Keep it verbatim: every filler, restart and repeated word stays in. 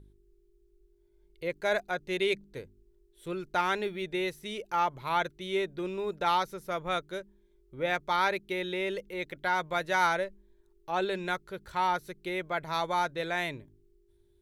एकर अतिरिक्त, सुल्तान विदेशी आ भारतीय दुनू दाससभक व्यापार के लेल एकटा बजार, अल नख्खास के बढ़ावा देलनि।